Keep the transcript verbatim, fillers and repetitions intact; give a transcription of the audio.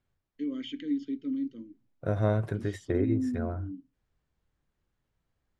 Eu acho que é isso aí também, então. Aham, trinta e Deixa seis, sei lá. eu.